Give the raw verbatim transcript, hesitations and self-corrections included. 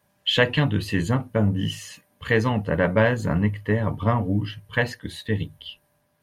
Chacun de ces appendices présente à la base un nectaire brun-rouge presque sphérique.